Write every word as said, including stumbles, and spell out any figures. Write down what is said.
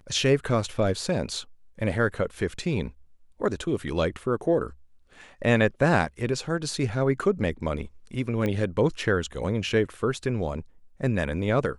A shave cost five cents, and a haircut fifteen, or the two if you liked, for a quarter. And at that, it is hard to see how he could make money, even when he had both chairs going and shaved first in one and then in the other.